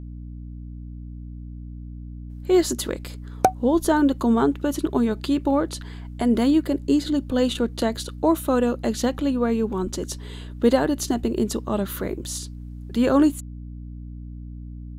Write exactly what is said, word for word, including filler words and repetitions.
Here's the trick. Hold down the command button on your keyboard and then you can easily place your text or photo exactly where you want it, without it snapping into other frames. The only th